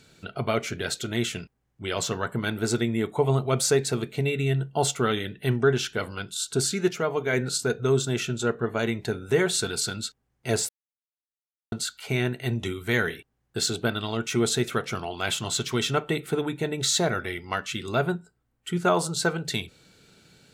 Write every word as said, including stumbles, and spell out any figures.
about your destination. We also recommend visiting the equivalent websites of the Canadian, Australian, and British governments to see the travel guidance that those nations are providing to their citizens, as can and do vary. This has been an Alert U S A Threat Journal National Situation Update for the week ending Saturday, March eleventh, two thousand seventeen.